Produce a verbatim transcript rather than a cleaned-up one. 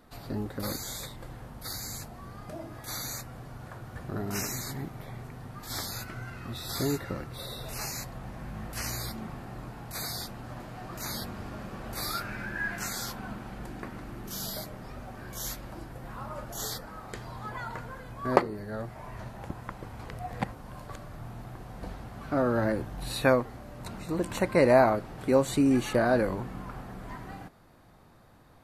Thin coats. Right. These thin coats. There you go. Alright, so if you check it out, you'll see shadow.